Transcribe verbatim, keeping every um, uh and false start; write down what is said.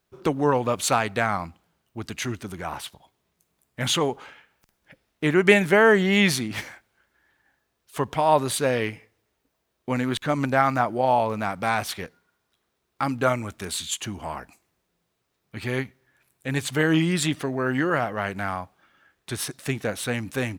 the world upside down with the truth of the gospel. And so it would have been very easy for Paul to say, when he was coming down that wall in that basket, I'm done with this, it's too hard. Okay? And it's very easy for where you're at right now to think that same thing.